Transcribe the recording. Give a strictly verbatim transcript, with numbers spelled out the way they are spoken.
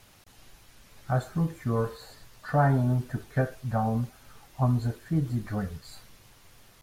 A structure trying to cut down on the filthy drains.